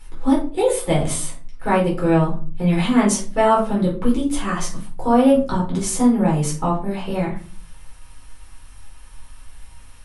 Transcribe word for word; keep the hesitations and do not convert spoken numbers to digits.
"What is this?" cried the girl, and her hands fell from the pretty task of coiling up the sunrise of her hair.